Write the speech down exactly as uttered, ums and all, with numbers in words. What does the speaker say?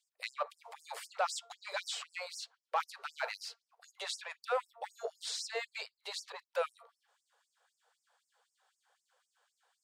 Ela pediu das coligações partidárias, o distritão ou o semidistritão.